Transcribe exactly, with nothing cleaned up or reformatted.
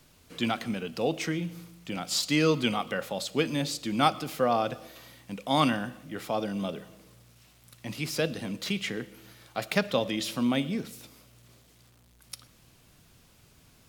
Do not commit adultery, do not steal, do not bear false witness, do not defraud, and honor your father and mother." And he said to him, "Teacher, I've kept all these from my youth."